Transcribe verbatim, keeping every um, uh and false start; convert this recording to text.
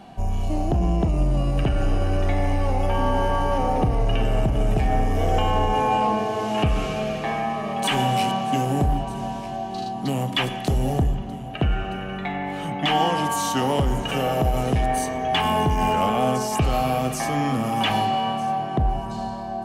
Но потом, может, все и кажется, или остаться нам.